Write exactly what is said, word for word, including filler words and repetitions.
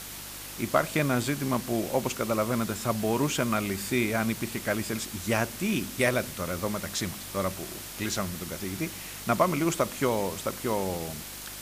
Υπάρχει ένα ζήτημα που, όπως καταλαβαίνετε, θα μπορούσε να λυθεί αν υπήρχε καλή θέληση. Γιατί, για έλατε τώρα εδώ μεταξύ μας, τώρα που κλείσαμε με τον καθηγητή, να πάμε λίγο στα πιο, στα πιο